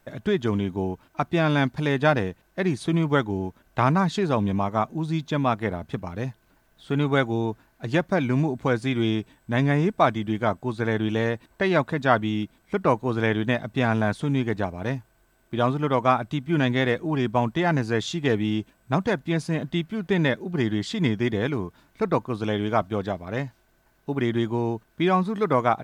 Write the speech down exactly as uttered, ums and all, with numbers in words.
အတွေ့အကြုံတွေကိုအပြန်အလှန်ဖလှယ်ကြတဲ့အဲ့ဒီဆွေးနွေးပွဲကိုဒါနရှေ့ဆောင်မြန်မာကဦးစီးကျင်းပခဲ့တာဖြစ်ပါတယ်။ဆွေးနွေးပွဲကိုအရက်ဖက်လူမှုအဖွဲ့အစည်းတွေနိုင်ငံရေးပါတီတွေကကိုယ်စားလှယ်တွေလည်းတက်ရောက်ခဲ့ကြပြီးလွှတ်တော်ကိုယ်စားလှယ်တွေနဲ့အပြန်အလှန်ဆွေးနွေးခဲ့ကြပါတယ်။ပြည်ထောင်စုလွှတ်တော်ကအတည်ပြုနိုင်ခဲ့တဲ့ဥပဒေပေါင်းone hundred twentyရှိခဲ့ပြီးနောက်ထပ်ပြင်ဆင်အတည်ပြုသင့်တဲ့ဥပဒေတွေရှိနေသေးတယ်လို့လွှတ်တော်ကိုယ်စားလှယ်တွေကပြောကြပါတယ်။ဥပဒေတွေကိုပြည်ထောင်စုလွှတ်တော်ကအ